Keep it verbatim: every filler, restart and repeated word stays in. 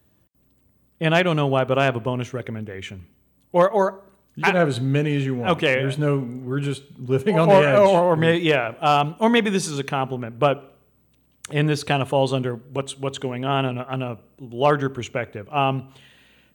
And I don't know why, but I have a bonus recommendation. Or, or you can I, have as many as you want. Okay. There's no, we're just living or, on the or, edge. Or, or maybe, yeah. Um, or maybe this is a compliment, but, and this kind of falls under what's what's going on on a, on a larger perspective. Um,